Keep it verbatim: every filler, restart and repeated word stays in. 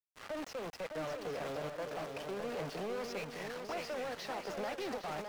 printing technology and local Kiwi ingenuity. Weta Workshop is making devices